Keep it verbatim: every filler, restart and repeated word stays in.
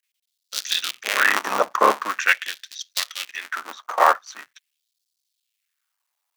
A little boy in a purple jacket is buckled into his car seat.